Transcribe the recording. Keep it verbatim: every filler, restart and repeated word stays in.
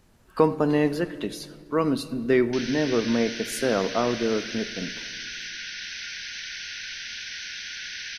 Company executives promised they would never make a sell audio equipment.